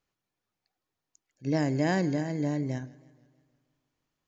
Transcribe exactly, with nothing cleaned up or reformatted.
Ля-ля-ля-ля-ля.